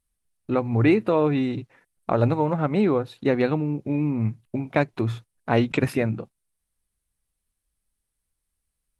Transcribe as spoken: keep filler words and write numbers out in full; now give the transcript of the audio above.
los muritos y hablando con unos amigos y había como un, un, un cactus ahí creciendo.